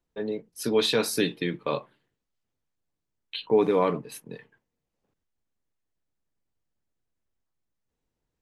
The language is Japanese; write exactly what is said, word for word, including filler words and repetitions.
何過ごしやすいというか、気候ではあるんですね。